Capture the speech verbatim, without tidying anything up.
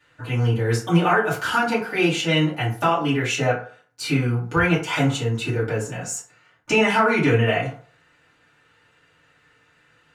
marketing leaders on the art of content creation and thought leadership to bring attention to their business. Dana, how are you doing today?